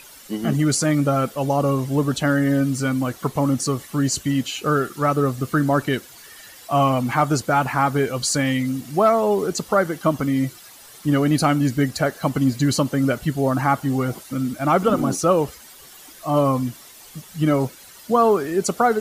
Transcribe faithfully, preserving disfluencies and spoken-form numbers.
Mm-hmm. And he was saying that a lot of libertarians and like proponents of free speech, or rather of the free market, um, have this bad habit of saying, well, it's a private company. You know, anytime these big tech companies do something that people aren't happy with, and, and I've done it myself, um, you know, well, it's a private